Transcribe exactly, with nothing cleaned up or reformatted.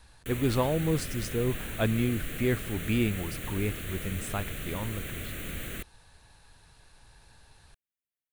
It was almost as though a new fearful being was grated within sight of the onlookers.